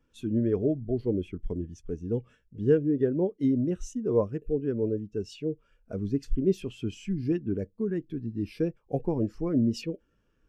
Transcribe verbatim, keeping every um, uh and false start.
ce numéro. Bonjour Monsieur le Premier Vice-président, bienvenue également et merci d'avoir répondu à mon invitation à vous exprimer sur ce sujet de la collecte des déchets. Encore une fois, une mission